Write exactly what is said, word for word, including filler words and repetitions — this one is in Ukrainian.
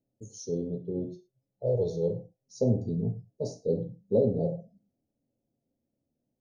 що імітують аерозоль, сангвіну, пастель, лайнер.